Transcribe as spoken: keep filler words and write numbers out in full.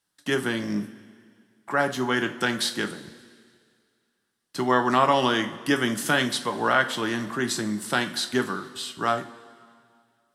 giving, graduated thanksgiving, to where we're not only giving thanks, but we're actually increasing thanksgivers, right?